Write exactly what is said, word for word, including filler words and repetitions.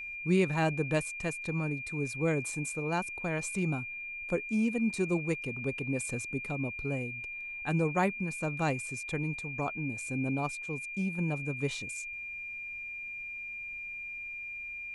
We have had the best testimony to his word since the last Quaresima, for even to the wicked wickedness has become a plague, and the ripeness of vice is turning to rottenness in the nostrils even of the vicious.